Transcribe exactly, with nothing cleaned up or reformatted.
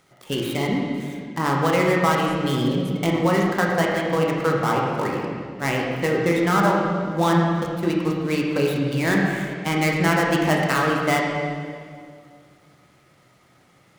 Uh, what are your body's needs, and what is carb cycling going to provide for you, right? So there's not a one plus two equals three equation here, and there's not a because Allie said